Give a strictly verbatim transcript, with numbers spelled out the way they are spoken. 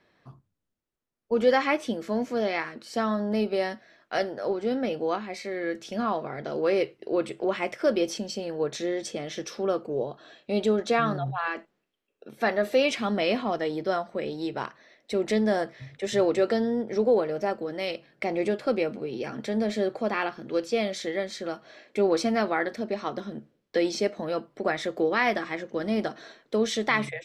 我觉得还挺丰富的呀，像那边，嗯，我觉得美国还是挺好玩儿的。我也，我觉我还特别庆幸我之前是出了国，因为就是这样的嗯话，反正非常美好的一段回忆吧。就真的就是我觉得跟如果我留在国内，感觉就特别不一样，真的是扩大了很多见识，认识了就我现在玩的特别好的很的一些朋友，不管是国外的还是国内的，都是大学